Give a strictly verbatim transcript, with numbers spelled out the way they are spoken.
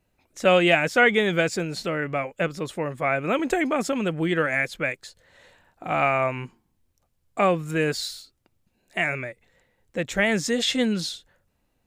So, yeah, I started getting invested in the story about episodes four and five. And let me tell you about some of the weirder aspects um, of this anime. The transitions